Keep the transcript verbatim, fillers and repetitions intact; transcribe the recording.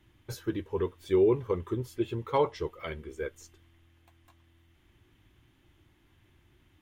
Es für die Produktion von künstlichem Kautschuk eingesetzt.